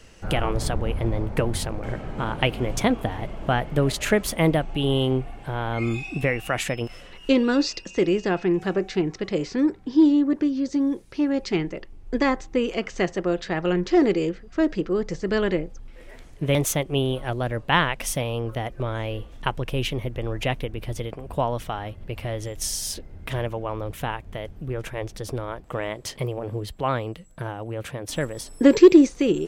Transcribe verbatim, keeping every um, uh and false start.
get on the subway and then go somewhere. Uh, I can attempt that, but those trips end up being um, very frustrating. In most cities offering public transportation, he would be using paratransit. That's the accessible travel alternative for people with disabilities. Then sent me a letter back saying that my application had been rejected because it didn't qualify, because it's kind of a well-known fact that Wheel-Trans does not grant anyone who is blind uh, Wheel-Trans service. The T T C